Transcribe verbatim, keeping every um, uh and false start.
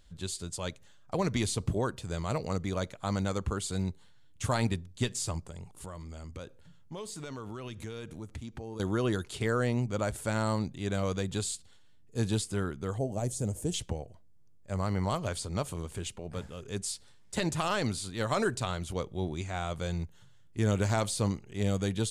Just, it's like, I want to be a support to them. I don't want to be like I'm another person trying to get something from them. But most of them are really good with people. They really are caring, that I found. You know, they just, it just their their whole life's in a fishbowl. And I mean, my life's enough of a fishbowl, but it's ten times, or a hundred times what what we have. And you know, to have some, you know, they just